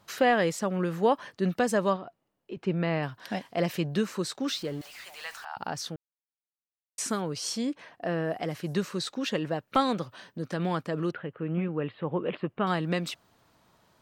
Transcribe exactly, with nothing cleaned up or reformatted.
faire, et ça on le voit, de ne pas avoir été mère. Ouais. Elle a fait deux fausses couches, elle écrit des lettres à, à son médecin aussi, euh, elle a fait deux fausses couches, elle va peindre notamment un tableau très connu où elle se, re, elle se peint elle-même